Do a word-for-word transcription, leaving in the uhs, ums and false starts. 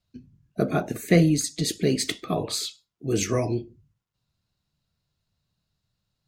about the phase-displaced pulse was wrong.